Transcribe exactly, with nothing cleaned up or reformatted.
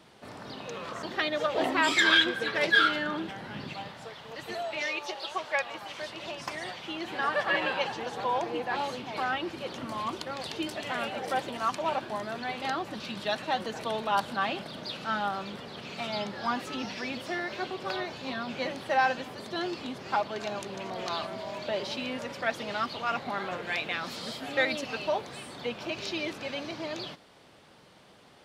So kind of what was happening, so you guys knew. This is very typical Grevy zebra behavior. He is not trying to get to the foal. He's actually trying to get to mom. She's um, expressing an awful lot of hormone right now since she just had this foal last night. Um, and once he breeds her a couple times, you know, gets it out of his system, he's probably going to leave him alone. But she is expressing an awful lot of hormone right now. So this is very typical. The kick she is giving to him